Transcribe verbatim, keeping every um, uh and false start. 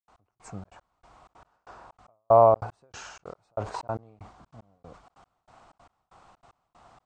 ցուցումներ։ Սերժ Սարգսյանի